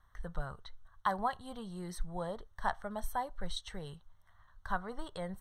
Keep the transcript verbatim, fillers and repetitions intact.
the boat. I want you to use wood cut from a cypress tree. Cover the ends